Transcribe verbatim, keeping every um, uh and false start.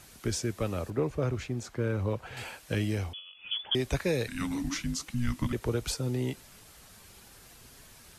Pisy pana Rudolfa Hrušínského, jeho je také Jan Hrušínský je tady podepsaný